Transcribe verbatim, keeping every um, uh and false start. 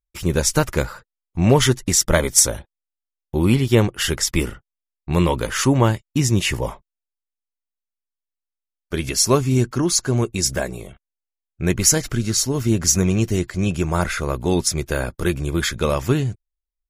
в недостатках может исправиться. Уильям Шекспир. Много шума из ничего. Предисловие к русскому изданию. Написать предисловие к знаменитой книге Маршала Голдсмита «Прыгни выше головы»